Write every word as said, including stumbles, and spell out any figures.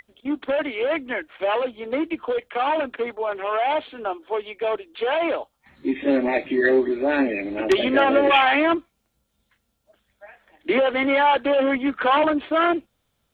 you pretty ignorant, fella. You need to quit calling people and harassing them before you go to jail. You sound like you're older than I am. And I Do you know I who I am? Do you have any idea who you calling, son?